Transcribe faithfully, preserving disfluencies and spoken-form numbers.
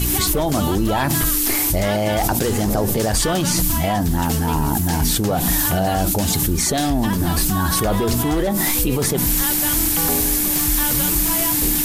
estômago e ar É, apresenta alterações, né, na, na, na sua uh, constituição, na, na sua abertura, e você